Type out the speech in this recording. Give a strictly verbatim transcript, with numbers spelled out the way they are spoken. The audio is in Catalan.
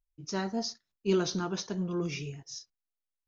i les noves tecnologies.